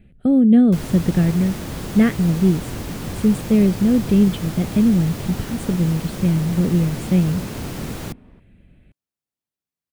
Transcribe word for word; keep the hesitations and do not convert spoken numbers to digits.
"Oh no," said the gardener, "not in the least, since there is no danger that anyone can possibly understand what we are saying."